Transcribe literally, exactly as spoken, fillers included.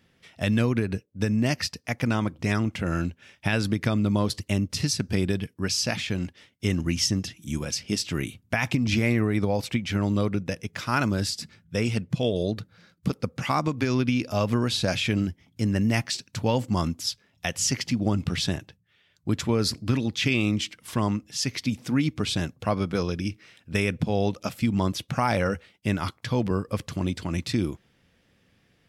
and noted the next economic downturn has become the most anticipated recession in recent U S history. Back in January, the Wall Street Journal noted that economists they had polled put the probability of a recession in the next twelve months at sixty-one percent, which was little changed from sixty-three percent probability they had polled a few months prior in October of twenty twenty-two.